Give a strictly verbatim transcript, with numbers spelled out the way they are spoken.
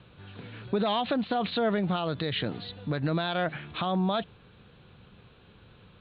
with often self-serving politicians. But no matter how much